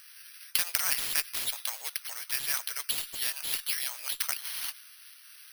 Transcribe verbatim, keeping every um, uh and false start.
Kendra et Seth sont en route pour le désert de l'Obsidienne situé en Australie.